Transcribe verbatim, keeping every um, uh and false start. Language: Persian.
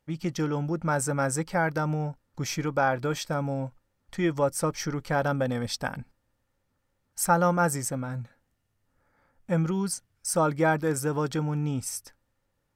وی که جلوم بود مزه مزه کردم و گوشی رو برداشتم و توی واتساپ شروع کردم به نوشتن. سلام عزیز من. امروز سالگرد ازدواجمون نیست.